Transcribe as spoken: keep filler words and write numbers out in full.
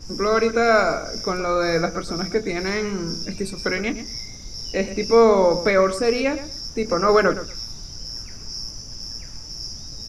Por ejemplo, ahorita con lo de las personas que tienen esquizofrenia, es tipo, peor sería, tipo, no, bueno,